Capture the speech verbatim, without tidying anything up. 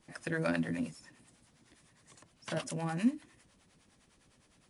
through underneath. So that's one.